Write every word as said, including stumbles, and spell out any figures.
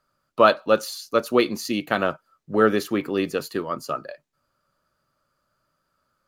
but let's let's wait and see kind of where this week leads us to on Sunday.